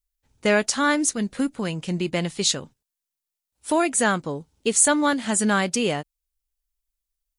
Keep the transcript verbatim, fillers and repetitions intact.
There are times when poo-pooing can be beneficial. For example, if someone has an idea